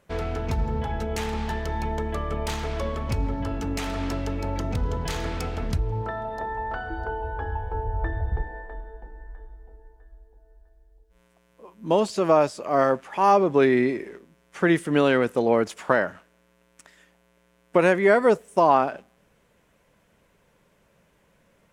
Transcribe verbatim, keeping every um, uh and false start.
Most of us are probably pretty familiar with the Lord's Prayer. But have you ever thought